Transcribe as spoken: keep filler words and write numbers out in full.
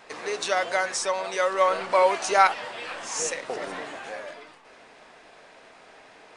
The dragon sound you run bout ya.